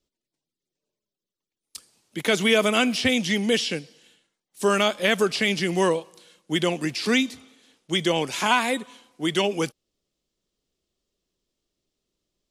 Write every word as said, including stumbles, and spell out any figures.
Because we have an unchanging mission for an ever-changing world. We don't retreat. We don't hide. We don't withdraw.